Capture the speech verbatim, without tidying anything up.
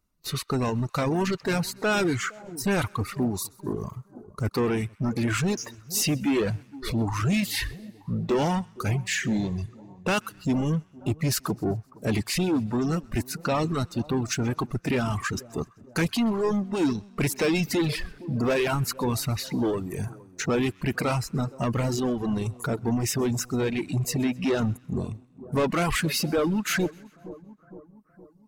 Иисус сказал: «На кого же ты оставишь церковь русскую, которой надлежит себе служить до кончины?» Так ему, епископу Алексею, было предсказано от святого человека патриаршества. Каким же он был? Представитель дворянского сословия. Человек прекрасно образованный, как бы мы сегодня сказали, интеллигентный, вобравший в себя лучшие